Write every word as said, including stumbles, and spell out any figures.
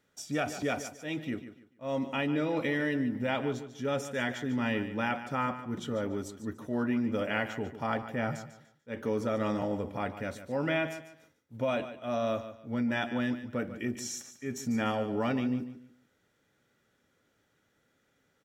Yes, yes, thank you. Um, I know, Aaron, that was just actually my laptop, which I was recording the actual podcast that goes out on all the podcast formats. But uh, when that went, but it's it's now running